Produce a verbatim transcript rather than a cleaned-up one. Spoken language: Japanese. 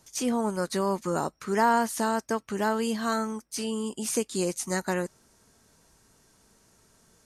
地方の上部はプラーサート・プラウィハンチン遺跡へつながる。